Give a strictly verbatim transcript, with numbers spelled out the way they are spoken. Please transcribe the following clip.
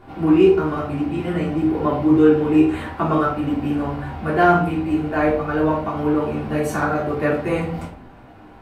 muli ang mga Pilipino na hindi po mabudol muli ang mga Pilipino. Madam V P Inday, pangalawang Pangulong Inday Sara Duterte,